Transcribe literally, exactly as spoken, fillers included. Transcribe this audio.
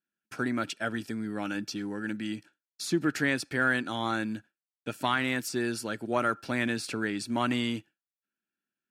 pretty much everything we run into. We're going to be super transparent on the finances, like what our plan is to raise money,